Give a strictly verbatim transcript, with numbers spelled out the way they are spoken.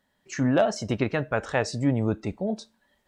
Tu l'as si tu es quelqu'un de pas très assidu au niveau de tes comptes,